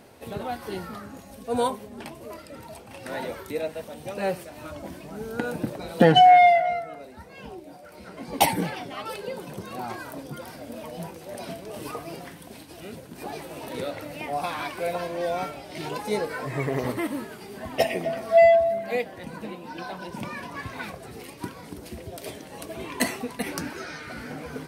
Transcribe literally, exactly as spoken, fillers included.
Kamu? Ayo, dirantai panjang. Tes. Tes. Wah, keren gua. Kecil. Eh,